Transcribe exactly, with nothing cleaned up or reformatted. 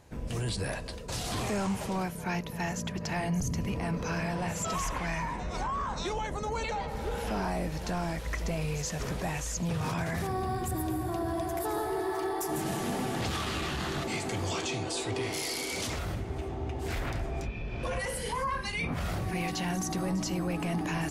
What is that? Film four Fright Fest returns to the Empire Leicester Square. Get away from the window! Five dark days of the best new horror. You've been watching us for days. What is happening? For your chance to win two weekend passes.